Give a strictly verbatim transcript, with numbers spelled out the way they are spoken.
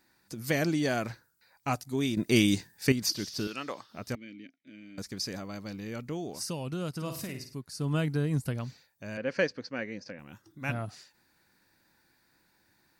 väljer att gå in i feedstrukturen då. Att jag väljer, eh, ska vi se här, vad jag väljer jag då? Sa du att det var Facebook som ägde Instagram? Eh, det är Facebook som äger Instagram, ja. Men ja.